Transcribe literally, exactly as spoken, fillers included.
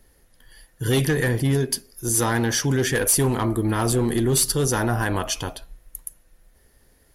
Regel erhielt seine schulische Erziehung am Gymnasium Illustre seiner Heimatstadt.